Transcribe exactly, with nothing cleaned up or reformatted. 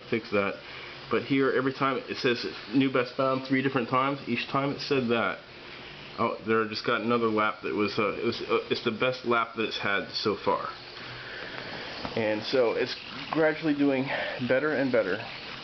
fix that. But here, every time it says new best bound three different times. Each time it said that. Oh, there just got another lap that was. Uh, it was. Uh, it's the best lap that it's had so far. And so it's gradually doing better and better.